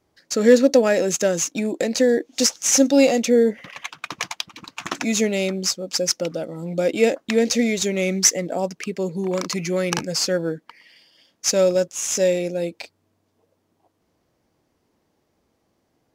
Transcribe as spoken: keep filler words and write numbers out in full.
So here's what the whitelist does. You enter, just simply enter usernames. Whoops, I spelled that wrong. But you, you enter usernames and all the people who want to join the server. So let's say, like,